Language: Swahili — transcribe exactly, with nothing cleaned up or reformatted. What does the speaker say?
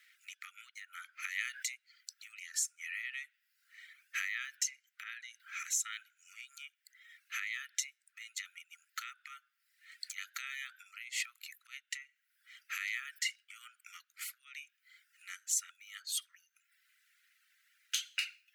ni pamoja na hayati Julius Nyerere, hayati Ali Hassan Mwinyi, hayati Benjamin Mkapa, Jakaya Mrisho Kikwete, hayati John Magufuli na Samia Suluhu.